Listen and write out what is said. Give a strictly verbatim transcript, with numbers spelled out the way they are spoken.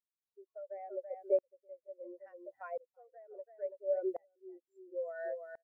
program is a big decision, and you have to find a program and a curriculum that suits your